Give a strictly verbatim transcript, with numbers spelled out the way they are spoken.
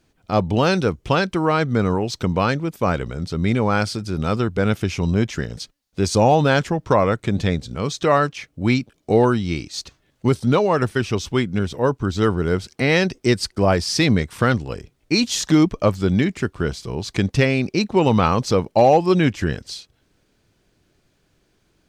A blend of plant-derived minerals combined with vitamins, amino acids, and other beneficial nutrients. This all-natural product contains no starch, wheat, or yeast, with no artificial sweeteners or preservatives, and it's glycemic friendly. Each scoop of the NutriCrystals contain equal amounts of all the nutrients.